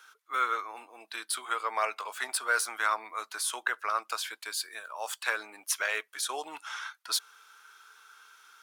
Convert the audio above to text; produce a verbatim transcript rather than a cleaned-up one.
Um, um die Zuhörer mal darauf hinzuweisen, wir haben das so geplant, dass wir das aufteilen in zwei Episoden. Das